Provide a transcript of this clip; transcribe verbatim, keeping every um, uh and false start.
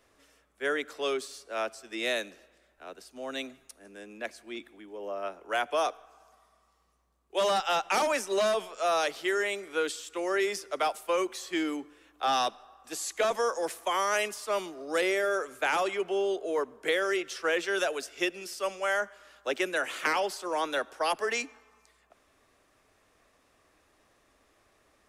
very close uh, to the end uh, this morning, and then next week we will uh, wrap up. Well, uh, uh, I always love uh, hearing those stories about folks who uh, discover or find some rare, valuable, or buried treasure that was hidden somewhere, like in their house or on their property.